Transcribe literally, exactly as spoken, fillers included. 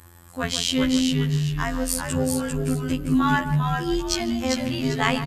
Question. I was told to tick mark each and every like